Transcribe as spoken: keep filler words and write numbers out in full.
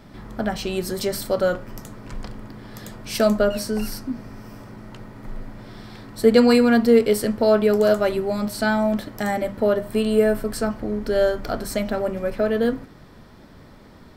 I'd actually use it just for the showing purposes. So then what you want to do is import your wherever you want sound and import a video, for example, the, at the same time when you recorded it.